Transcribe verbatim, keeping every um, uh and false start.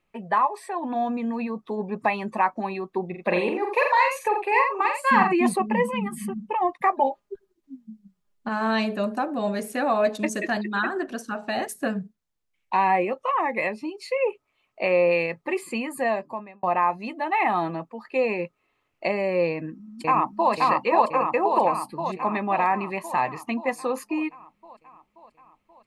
dar o seu nome no YouTube para entrar com o YouTube Premium. O que mais que eu quero? Mais nada. E a sua presença. Pronto, acabou. Ah, então tá bom, vai ser ótimo. Você tá animada para sua festa? Ah, eu tá. A gente é, precisa comemorar a vida, né, Ana? Porque, é, ah, poxa, eu, eu, eu gosto de comemorar aniversários. Tem pessoas que